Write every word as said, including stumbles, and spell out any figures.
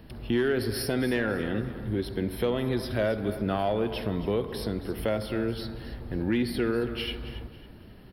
Here is a seminarian who has been filling his head with knowledge from books and professors and research